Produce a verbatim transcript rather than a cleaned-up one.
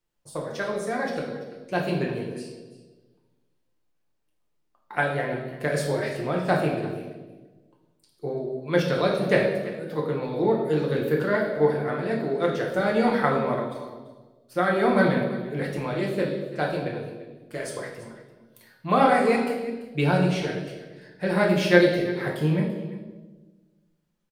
الصبح تشغل الصيانه اشتغل ثلاثين بالمئة بس، يعني كأسوأ احتمال ثلاثين بالمئة، وما اشتغلت انتهت، اترك الموضوع، الغي الفكره، روح لعملك وارجع ثاني يوم حاول مره اخرى. ثاني يوم هم الاحتماليه ثلاثين بالمئة كأسوأ احتمال. ما رايك بهذه الشركه؟ هل هذه الشركه حكيمه؟